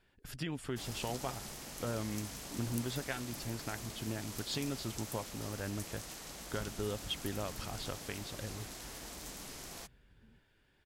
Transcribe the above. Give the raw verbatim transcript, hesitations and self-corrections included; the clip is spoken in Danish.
Fordi hun følte sig sårbar. Øhm, men hun vil så gerne lige tage en snak med turneringen på et senere tidspunkt for at finde ud af, hvordan man kan gøre det bedre for spillere og presse og fans og alle.